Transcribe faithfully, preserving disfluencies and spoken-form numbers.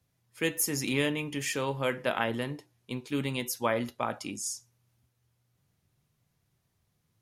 Fritz is yearning to show her the island, including its wild parties.